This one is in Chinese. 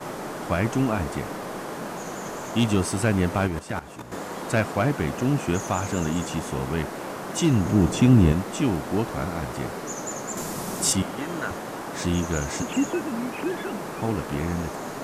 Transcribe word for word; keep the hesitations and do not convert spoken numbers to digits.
怀中案件。一九四三年八月下旬，在淮北中学发生了一起所谓进步青年救国团案件。起因呢，是一个十七岁的女学生偷了别人的